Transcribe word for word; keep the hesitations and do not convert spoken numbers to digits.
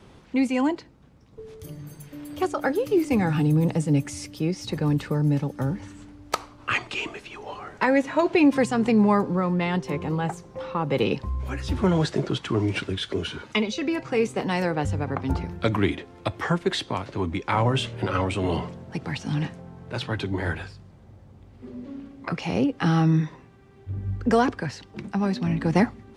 New Zealand? Kessel, are you using our honeymoon as an excuse to go and tour Middle Earth? I'm game if you are. I was hoping for something more romantic and less hobbity. Why does everyone always think those two are mutually exclusive? And it should be a place that neither of us have ever been to. Agreed. A perfect spot that would be ours and ours alone. Like Barcelona? That's where I took Meredith. Okay, um, Galapagos. I've always wanted to go there.